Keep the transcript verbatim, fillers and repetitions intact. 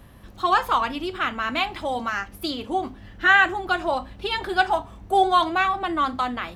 เพราะว่าสองอาทิตย์ที่ผ่านมาแม่งโทรมาสี่ทุ่มห้าทุ่มก็โทรเที่ยงคืนก็โทรกูงงมากว่ามันนอนตอนไหน